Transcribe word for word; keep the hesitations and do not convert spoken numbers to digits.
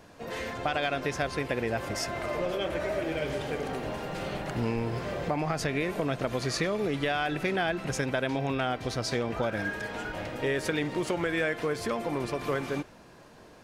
para garantizar su integridad física. Adelante, ¿qué pedirá el Ministerio? Mm, vamos a seguir con nuestra posición y ya al final presentaremos una acusación coherente. Eh, se le impuso medida de cohesión, como nosotros entendemos.